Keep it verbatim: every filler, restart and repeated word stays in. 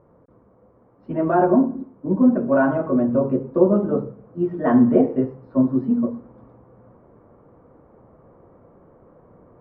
Sin embargo, un contemporáneo comentó que todos los islandeses son sus hijos.